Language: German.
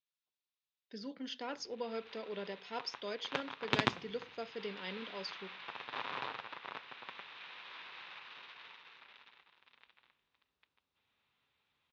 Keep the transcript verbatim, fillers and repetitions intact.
Besuchen Staatsoberhäupter oder der Papst Deutschland, begleitet die Luftwaffe den Ein- und Ausflug.